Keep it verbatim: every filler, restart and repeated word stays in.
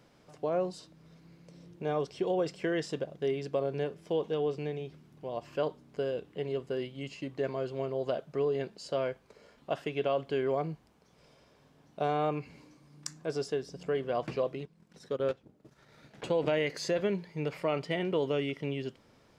whales. Now I was cu always curious about these, but I never thought there wasn't any, well I felt that any of the YouTube demos weren't all that brilliant, so I figured I'd do one. Um, as I said, it's a three valve jobby. It's got a twelve A X seven in the front end, although you can use a